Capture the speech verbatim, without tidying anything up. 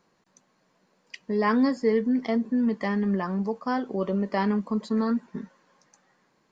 Lange Silben enden mit einem langen Vokal oder mit einem Konsonanten.